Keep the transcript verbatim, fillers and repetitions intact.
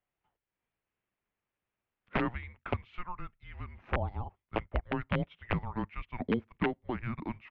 Having considered it even further and put my thoughts together, not just off the top of my head,